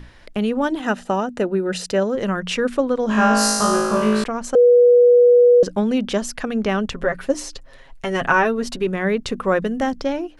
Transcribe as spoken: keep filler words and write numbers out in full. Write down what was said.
Anyone have thought that we were still in our cheerful little house on the Königstrasse? I was only just coming down to breakfast, and that I was to be married to Gräuben that day?